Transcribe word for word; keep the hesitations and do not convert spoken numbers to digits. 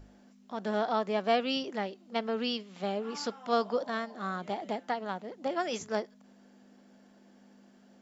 or the or they are very like memory very super good one ah that that type lah that that one is like